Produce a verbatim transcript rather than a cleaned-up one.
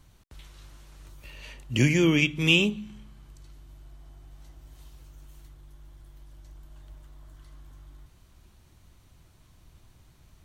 Do you read me?